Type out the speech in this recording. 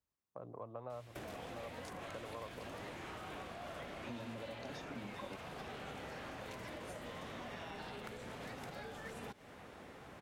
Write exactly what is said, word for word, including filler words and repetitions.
ولا ولا انا ولا انا بتكلم غلط ولا ايه؟ لما ما جربتهاش في المنطقة.